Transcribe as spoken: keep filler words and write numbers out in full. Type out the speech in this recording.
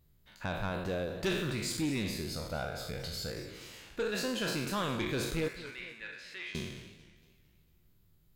have had uh, different experiences of that, it's fair to say. But it's an interesting time because people are making their decision